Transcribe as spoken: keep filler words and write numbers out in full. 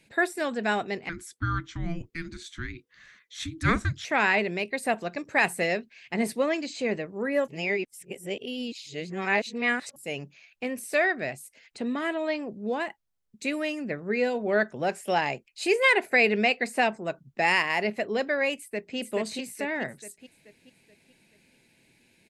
personal development and spiritual industry. She doesn't try to make herself look impressive and is willing to share the real in service to modeling what doing the real work looks like. She's not afraid to make herself look bad if it liberates the people she serves.